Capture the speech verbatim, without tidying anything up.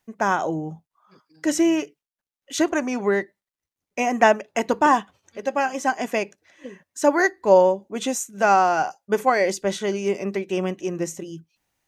Tao. Mm. Kasi siyempre may work, eh, ang dami eto pa, eto pa ang isang effect. Sa work ko, which is the before especially yung entertainment industry